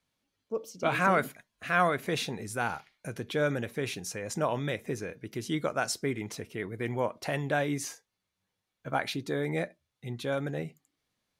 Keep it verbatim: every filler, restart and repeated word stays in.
But how if, how efficient is that? Uh, the German efficiency, it's not a myth, is it? Because you got that speeding ticket within what, ten days of actually doing it in Germany?